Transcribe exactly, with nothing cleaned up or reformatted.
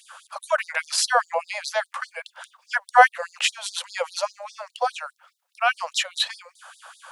According to the ceremony as they're printed, their bridegroom chooses me of his own will and pleasure, but I don't choose him.